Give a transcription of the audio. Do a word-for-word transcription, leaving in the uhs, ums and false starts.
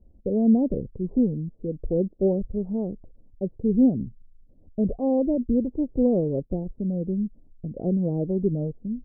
for another to whom she had poured forth her heart as to him, and all that beautiful flow of fascinating and unrivaled emotion?